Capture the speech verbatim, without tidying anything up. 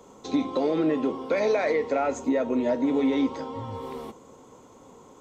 कि कौम ने जो पहला एतराज किया बुनियादी वो यही था